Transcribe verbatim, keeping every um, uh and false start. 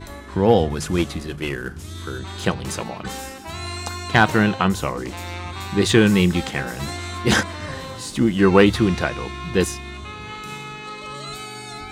Parole was way too severe for killing someone. Catherine, I'm sorry. They should have named you Karen. You're way too entitled. This